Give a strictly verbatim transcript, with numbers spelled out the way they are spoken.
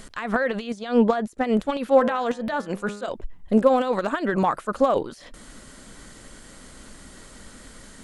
I've heard of these young bloods spending twenty-four dollars a dozen for soap and going over the hundred mark for clothes.